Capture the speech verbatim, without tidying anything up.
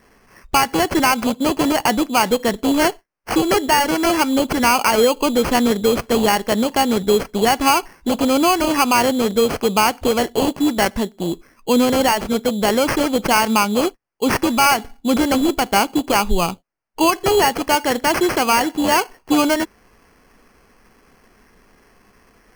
पार्टियां चुनाव जीतने के लिए अधिक वादे करती है। सीमित दायरे में हमने चुनाव आयोग को दिशा निर्देश तैयार करने का निर्देश दिया था, लेकिन उन्होंने हमारे निर्देश के बाद केवल एक ही बैठक की। उन्होंने राजनीतिक दलों से विचार मांगे, उसके बाद मुझे नहीं पता कि क्या हुआ। कोर्ट ने याचिकाकर्ता से सवाल किया कि उन्होंने